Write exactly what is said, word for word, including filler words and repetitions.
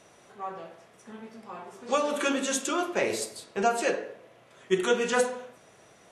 product. It's going to be too hard. Well, it could be just toothpaste, and that's it. It could be just